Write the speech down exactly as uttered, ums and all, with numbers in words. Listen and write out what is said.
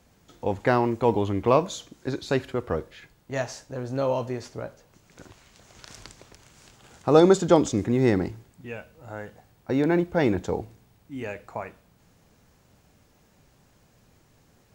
of gown, goggles and gloves. Is it safe to approach? Yes, there is no obvious threat. Okay. Hello, Mister Johnson, can you hear me? Yeah, hi. Are you in any pain at all? Yeah, quite.